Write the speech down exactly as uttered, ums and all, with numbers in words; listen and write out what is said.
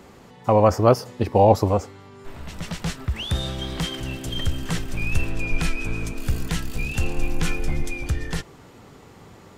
Aber weißt du was? Ich brauche auch sowas.